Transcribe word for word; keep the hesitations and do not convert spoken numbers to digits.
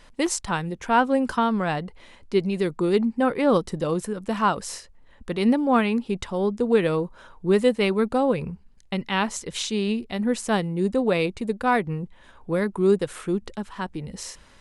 This time the traveling comrade did neither good nor ill to those of the house, but in the morning he told the widow whither they were going, and asked if she and her son knew the way to the garden where grew the fruit of happiness.